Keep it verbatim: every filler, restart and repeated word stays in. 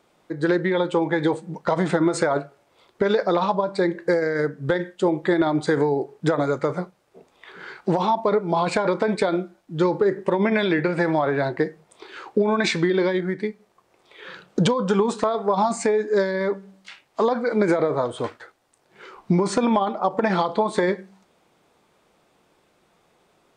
जलेबी वाला चौक है जो काफ़ी फेमस है आज, पहले इलाहाबाद बैंक चौक के नाम से वो जाना जाता था। वहाँ पर महाशय रतन चंद जो एक प्रोमिनेंट लीडर थे हमारे यहाँ के, उन्होंने शिबिर लगाई हुई थी। जो जुलूस था वहाँ से अलग नज़ारा था उस वक्त। मुसलमान अपने हाथों से